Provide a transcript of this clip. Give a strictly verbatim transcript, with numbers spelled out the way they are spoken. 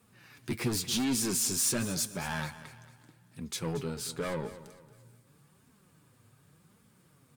Because Jesus has sent us back and told us, go.